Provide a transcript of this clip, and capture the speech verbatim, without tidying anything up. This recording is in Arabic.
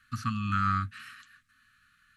حصل